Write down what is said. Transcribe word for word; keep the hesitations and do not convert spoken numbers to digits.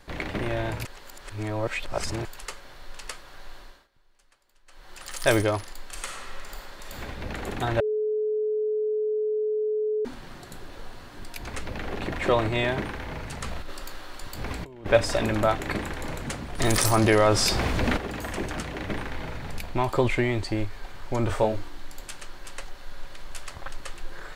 Yeah, yeah, starten. There we go. And uh, keep trolling here. Ooh, they're sending back into Honduras. More cultural unity, wonderful.